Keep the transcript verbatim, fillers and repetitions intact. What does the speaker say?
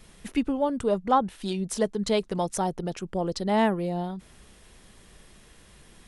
If people want to have blood feuds, let them take them outside the metropolitan area.